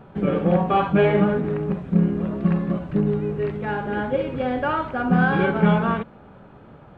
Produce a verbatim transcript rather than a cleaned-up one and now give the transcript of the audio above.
Ne vont pas faire. Le canari vient dans sa main. Le canari.